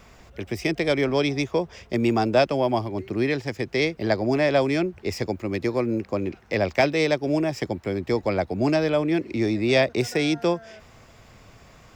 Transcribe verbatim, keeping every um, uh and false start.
El presidente Gabriel Boric dijo, en mi mandato vamos a construir el C F T en la comuna de La Unión, y se comprometió con, con el, el alcalde de la comuna, se comprometió con la comuna de La Unión, y hoy día ese hito